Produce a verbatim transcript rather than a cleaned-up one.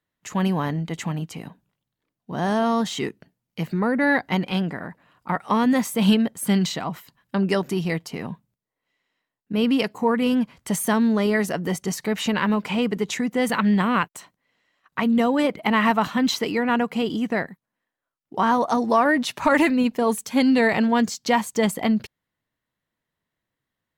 twenty-one to twenty-two. Well, shoot. If murder and anger are on the same sin shelf, I'm guilty here too. Maybe according to some layers of this description, I'm okay, but the truth is I'm not. I know it, and I have a hunch that you're not okay either. While a large part of me feels tender and wants justice and